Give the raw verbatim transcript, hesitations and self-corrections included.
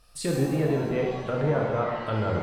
ద్వితీయ దేవతే రథయాత్ర అన్నాడు.